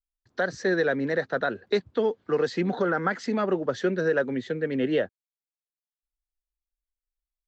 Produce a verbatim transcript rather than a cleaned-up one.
de la minera estatal. Esto lo recibimos con la máxima preocupación desde la Comisión de Minería.